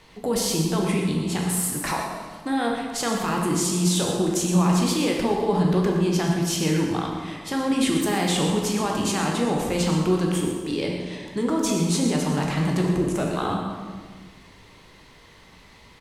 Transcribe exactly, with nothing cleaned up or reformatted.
通过行动去影响思考。那像法子溪守护计划，其实也透过很多的面向去切入嘛。像隶属在守护计划底下，就有非常多的组别，能够请圣甲从来谈谈这个部分吗？